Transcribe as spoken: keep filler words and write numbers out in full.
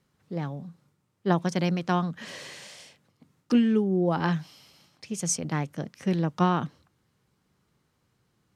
แล้วเราก็จะได้ไม่ต้องกลัวที่จะเสียดายเกิดขึ้นแล้วก็